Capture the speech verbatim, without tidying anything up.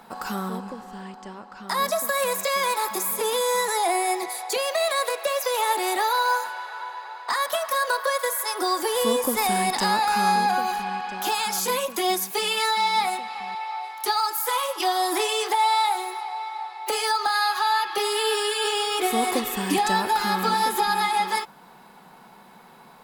calm. I just lay here staring at the ceiling, dreaming of the days we had it all. I can't come up with a single reason. Oh, can't shake this feeling. Don't say you're leaving. Feel my heart beating. Your love was all I ever